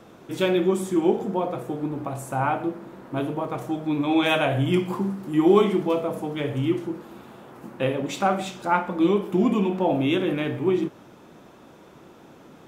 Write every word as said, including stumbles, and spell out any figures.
Ele já negociou com o Botafogo no passado, mas o Botafogo não era rico, e hoje o Botafogo é rico. É, o Gustavo Scarpa ganhou tudo no Palmeiras, né? Duas